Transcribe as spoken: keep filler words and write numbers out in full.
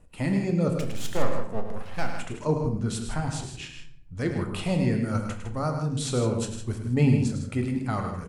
Canny enough to discover, or perhaps to open this passage. They were canny enough to provide themselves with means of getting out of it.